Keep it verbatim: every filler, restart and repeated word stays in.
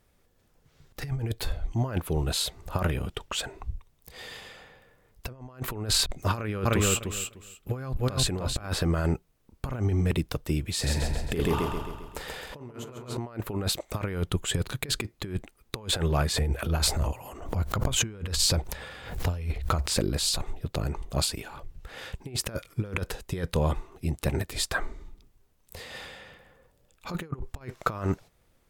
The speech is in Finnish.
Teemme nyt mindfulness-harjoituksen. Tämä mindfulness-harjoitus voi auttaa sinua pääsemään paremmin meditatiiviseen tilaan. On myös mindfulness-harjoituksia, jotka keskittyy toisenlaiseen läsnäoloon, vaikkapa syödessä tai katsellessa jotain asiaa. Niistä löydät tietoa internetistä. Hakeudu paikkaan,